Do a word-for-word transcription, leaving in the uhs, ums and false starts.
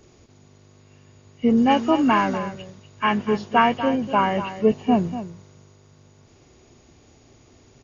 He never married, and his title died with him.